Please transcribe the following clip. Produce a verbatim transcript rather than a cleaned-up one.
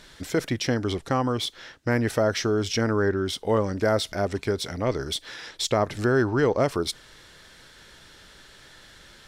fifty chambers of commerce, manufacturers, generators, oil and gas advocates, and others stopped very real efforts